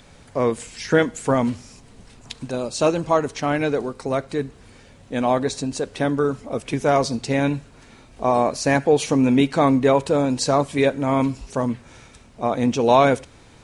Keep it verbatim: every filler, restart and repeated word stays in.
of shrimp from the southern part of China that were collected in August and September of two thousand ten, uh, samples from the Mekong Delta in South Vietnam from uh, in July of